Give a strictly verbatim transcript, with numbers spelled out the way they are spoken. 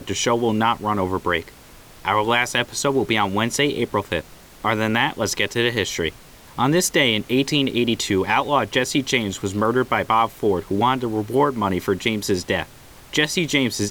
The show will not run over break. Our last episode will be on Wednesday, April fifth. Other than that, let's get to the history. On this day in eighteen eighty-two, outlaw Jesse James was murdered by Bob Ford, who wanted to reward money for James's death. Jesse James is